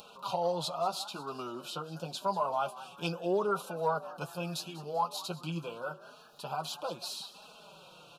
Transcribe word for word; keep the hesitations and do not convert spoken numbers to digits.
calls us to remove certain things from our life in order for the things he wants to be there to have space.